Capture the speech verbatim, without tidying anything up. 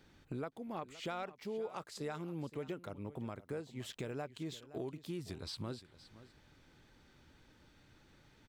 لکم آبشار چھُ اکھ سیاحن متوجہ کرنُک مرکز یُس کیرلا کِس اوڈکی ضلعس منٛز